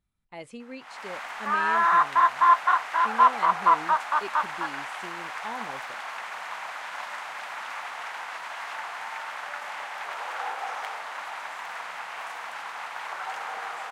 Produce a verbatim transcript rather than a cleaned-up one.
As he reached it, a man came in. A man who, it could be seen almost at